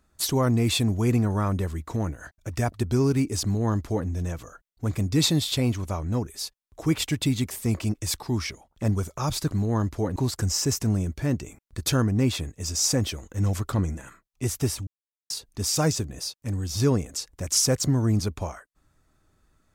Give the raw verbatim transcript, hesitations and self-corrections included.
To our nation waiting around every corner, adaptability is more important than ever. When conditions change without notice, quick strategic thinking is crucial. And with obstacles more important goals consistently impending, determination is essential in overcoming them. It's this decisiveness and resilience that sets Marines apart.